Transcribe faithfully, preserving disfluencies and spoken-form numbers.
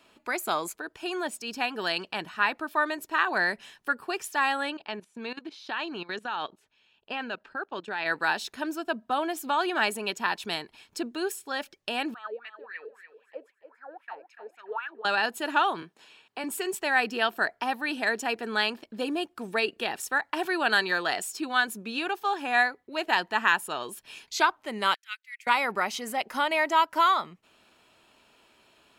Bristles for painless detangling and high-performance power for quick styling and smooth, shiny results. And the Purple Dryer Brush comes with a bonus volumizing attachment to boost lift and volume at once. It's perfect for salon blowouts at home. And since they're ideal for every hair type and length, they make great gifts for everyone on your list who wants beautiful hair without the hassles. Shop the Not Doctor Dryer Brushes at Conair dot com.